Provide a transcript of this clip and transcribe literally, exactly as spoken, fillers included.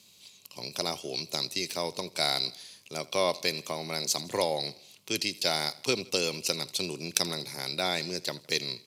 ของกลาโหมตามที่เขาต้องการแล้วก็เป็นกองกำลังสำรองเพื่อที่จะเพิ่มเติมสนับสนุนกำลังทหารได้เมื่อจำเป็น